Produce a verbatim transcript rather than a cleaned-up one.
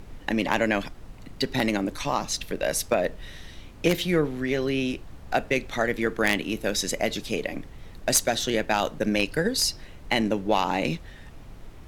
I mean, I don't know, depending on the cost for this, but if you're really, a big part of your brand ethos is educating, especially about the makers and the why,